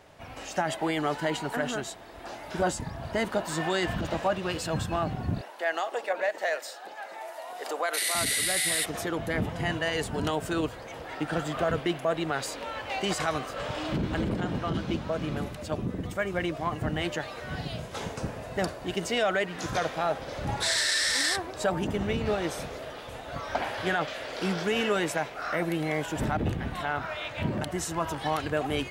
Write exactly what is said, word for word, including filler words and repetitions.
Starts buoying rotational freshness. Uh-huh. Because they've got to survive because their body weight is so small. They're not like your red tails. If the weather's bad, a red tail can sit up there for ten days with no food because he's got a big body mass. These haven't. And you can't put on a big body amount. So it's very, very important for nature. Now, you can see already we've got a pal. So he can realise, you know, he realised that everything here is just happy and calm. And this is what's important about me.